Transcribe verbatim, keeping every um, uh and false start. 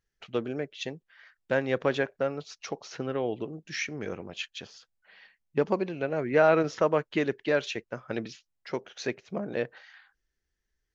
tutabilmek için ben yapacaklarının çok sınırı olduğunu düşünmüyorum açıkçası. Yapabilirler abi. Yarın sabah gelip gerçekten hani biz çok yüksek ihtimalle